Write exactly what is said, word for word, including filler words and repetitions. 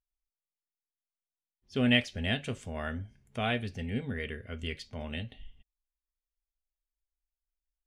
So in exponential form, five is the numerator of the exponent,